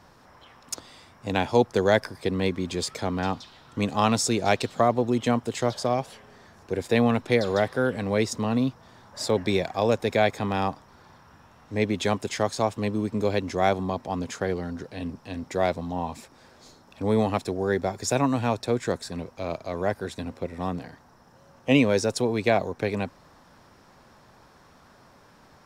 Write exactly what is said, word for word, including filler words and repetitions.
And I hope the wrecker can maybe just come out. I mean, honestly, I could probably jump the trucks off, but if they want to pay a wrecker and waste money, so be it. I'll let the guy come out, maybe jump the trucks off. Maybe we can go ahead and drive them up on the trailer and, and, and drive them off. And we won't have to worry about, because I don't know how a tow truck's gonna, uh, a wrecker's gonna put it on there. Anyways, that's what we got. We're picking up